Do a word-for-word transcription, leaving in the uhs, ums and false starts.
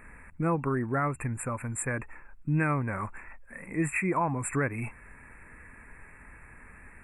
Melbury roused himself and said, "No, no. Is she almost ready?"